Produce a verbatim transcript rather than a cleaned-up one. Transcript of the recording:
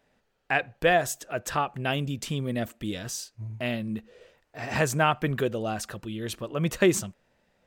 at best a top ninety team in F B S mm. and has not been good the last couple of years. But let me tell you something.